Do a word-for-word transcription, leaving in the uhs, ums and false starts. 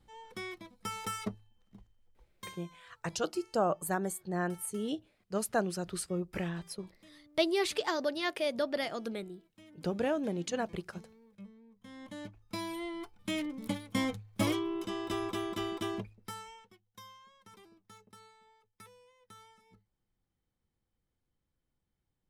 A čo títo zamestnanci dostanú za tú svoju prácu? Peniažky alebo nejaké dobré odmeny. Dobré odmeny? Čo napríklad?